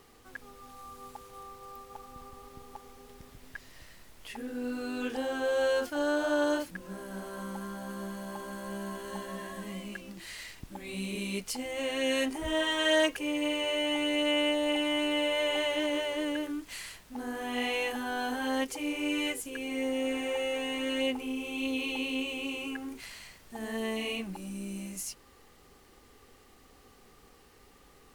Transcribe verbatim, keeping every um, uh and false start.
True love of mine, written again, my heart is yearning, I miss you.